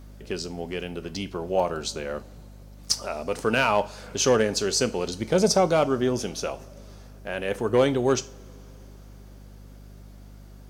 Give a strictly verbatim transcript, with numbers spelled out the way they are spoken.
catechism, we'll get into the deeper waters there. Uh, but for now, the short answer is simple. It is because it's how God reveals himself. And if we're going to worship